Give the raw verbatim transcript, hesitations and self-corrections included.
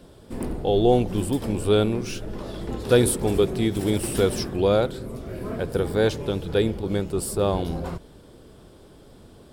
Ao longo dos últimos anos, tem-se combatido o insucesso escolar através, portanto, da implementação